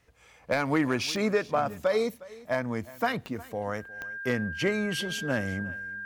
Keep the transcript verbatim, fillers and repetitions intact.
And we receive it by faith, and we thank you for it in Jesus' name.